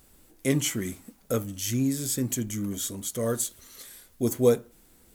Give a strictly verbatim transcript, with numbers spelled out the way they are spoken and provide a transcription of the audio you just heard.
entry of Jesus into Jerusalem starts with what